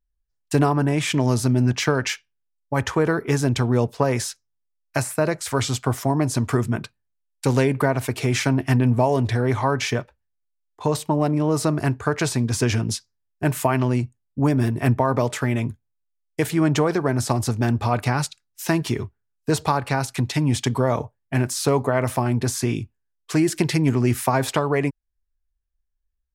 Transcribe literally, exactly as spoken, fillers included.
Denominationalism in the church, why Twitter isn't a real place, aesthetics versus performance improvement, delayed gratification and involuntary hardship, postmillennialism and purchasing decisions, and finally, women and barbell training. If you enjoy the Renaissance of Men podcast, thank you. This podcast continues to grow, and it's so gratifying to see. Please continue to leave five-star ratings.